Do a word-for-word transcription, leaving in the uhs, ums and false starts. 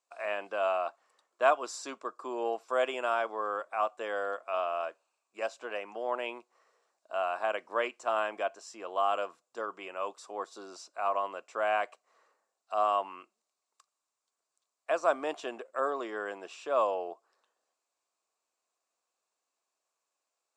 and uh, that was super cool. Freddie and I were out there uh, yesterday morning. Uh, had a great time. Got to see a lot of Derby and Oaks horses out on the track. Um, as I mentioned earlier in the show,